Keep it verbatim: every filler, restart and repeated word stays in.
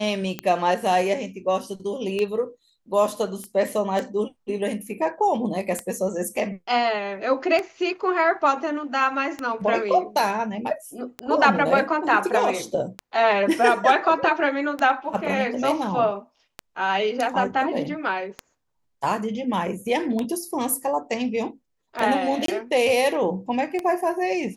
polêmica, mas aí a gente gosta do livro, gosta dos personagens do livro, a gente fica como, né? Que as pessoas às vezes querem É, eu cresci com Harry Potter, não dá mais não pra mim. boicotar, né? Mas N- Não dá pra como, né? A boicotar gente pra mim. gosta. É, pra boicotar pra mim não dá Ah, pra mim porque também sou não. fã. Aí já tá Ai, tarde também. demais. Tarde demais. E é muitos fãs que ela tem, viu? É no mundo É, inteiro. Como é que vai fazer isso?